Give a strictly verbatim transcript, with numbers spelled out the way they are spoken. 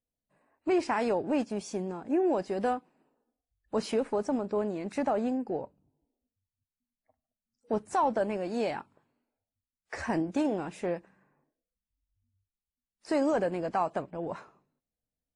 为啥有畏惧心呢？因为我觉得我学佛这么多年，知道因果，我造的那个业啊，肯定啊是罪恶的那个道等着我。